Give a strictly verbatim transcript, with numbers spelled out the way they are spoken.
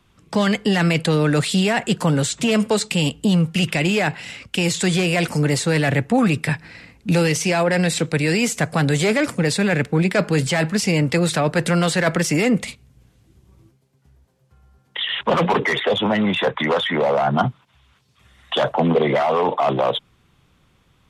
con la metodología y con los tiempos que implicaría que esto llegue al Congreso de la República. Lo decía ahora nuestro periodista, cuando llegue al Congreso de la República, pues ya el presidente Gustavo Petro no será presidente. Bueno, porque esta es una iniciativa ciudadana que ha congregado a las